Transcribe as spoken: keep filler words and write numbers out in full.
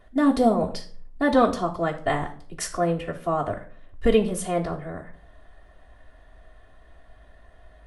"Now don't, now don't talk like that," exclaimed her father, putting his hand on her.